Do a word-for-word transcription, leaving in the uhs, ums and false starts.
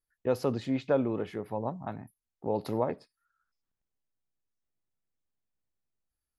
Yasa dışı işlerle uğraşıyor falan hani Walter White.